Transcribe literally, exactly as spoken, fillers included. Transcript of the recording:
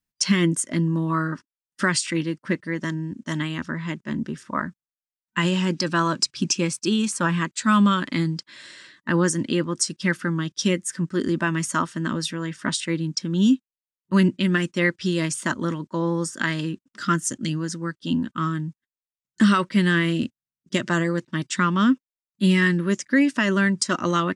tense and more frustrated quicker than, than I ever had been before. I had developed P T S D, so I had trauma, and I wasn't able to care for my kids completely by myself, and that was really frustrating to me. When in my therapy, I set little goals. I constantly was working on how can I get better with my trauma. And with grief, I learned to allow it